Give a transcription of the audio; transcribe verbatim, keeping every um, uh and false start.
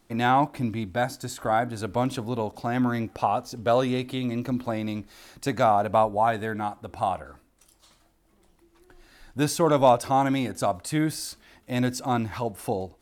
now can be best described as a bunch of little clamoring pots, belly aching and complaining to God about why they're not the potter. This sort of autonomy, it's obtuse and it's unhelpful